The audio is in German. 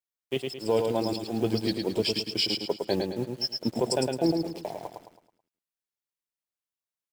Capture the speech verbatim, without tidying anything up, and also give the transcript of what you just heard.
sollte man sich unbedingt die Unterschied zwischen Prozenten und Prozentpunkten fragen.